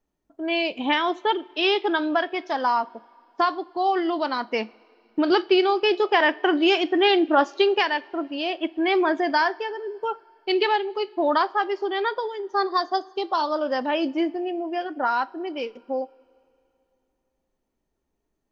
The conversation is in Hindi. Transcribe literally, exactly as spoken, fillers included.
अपने हैं उसका एक नंबर के चालाक, सबको उल्लू बनाते। मतलब तीनों के जो कैरेक्टर दिए, इतने इंटरेस्टिंग कैरेक्टर दिए, इतने मजेदार कि अगर इनको इनके बारे में कोई थोड़ा सा भी सुने ना तो वो इंसान हंस हंस के पागल हो जाए भाई। जिस दिन ये मूवी अगर रात में देखो